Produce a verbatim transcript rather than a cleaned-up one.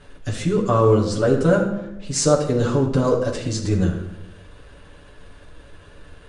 A few hours later, he sat in a hotel at his dinner.